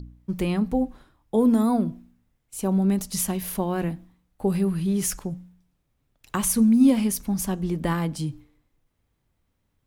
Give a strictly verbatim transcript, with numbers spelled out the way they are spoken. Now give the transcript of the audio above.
um tempo ou não, se é o momento de sair fora, correr o risco, assumir a responsabilidade